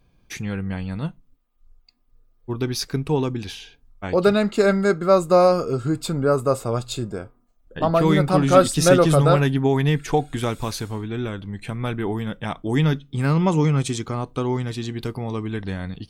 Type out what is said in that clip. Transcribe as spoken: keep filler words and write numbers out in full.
düşünüyorum yan yana. Burada bir sıkıntı olabilir. Belki. O dönemki Envy biraz daha hırçın, biraz daha savaşçıydı. Belki ama oyun kurucu iki sekiz kadar... numara gibi oynayıp çok güzel pas yapabilirlerdi. Mükemmel bir oyun. Ya oyun inanılmaz oyun açıcı, kanatları oyun açıcı bir takım olabilirdi yani.